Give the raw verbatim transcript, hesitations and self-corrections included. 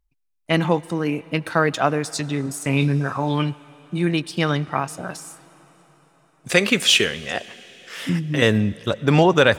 and hopefully encourage others to do the same in their own unique healing process. Thank you for sharing that. Mm-hmm. And like, the more that I